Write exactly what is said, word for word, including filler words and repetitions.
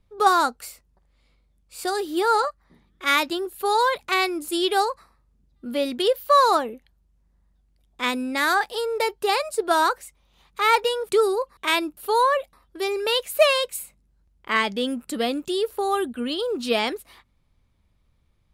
box. So here adding four and zero will be four. And now in the tens box, adding two and four will make six. Adding twenty-four green gems